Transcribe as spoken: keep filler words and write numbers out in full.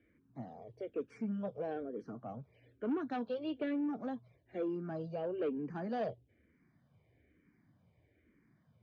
誒，即係叫村屋啦，我哋所講。咁啊，究竟呢間屋咧係咪有靈體咧？